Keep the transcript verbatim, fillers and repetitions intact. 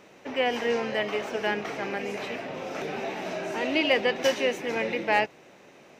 Gallery ఉందండి చూడడానికి సంబంధించి. అన్ని లెదర్తో చేసినవండి బ్యాగ్.